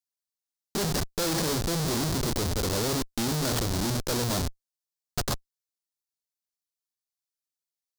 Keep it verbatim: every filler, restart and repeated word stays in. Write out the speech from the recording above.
conservador y un nacionalista alemán.